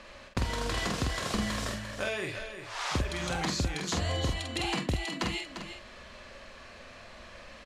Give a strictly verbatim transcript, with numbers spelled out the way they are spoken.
Hey, baby, let me see it.